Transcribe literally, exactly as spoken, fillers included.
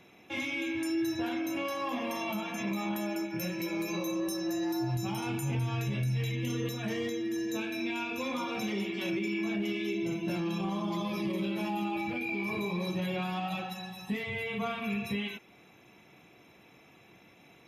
सेवन्ते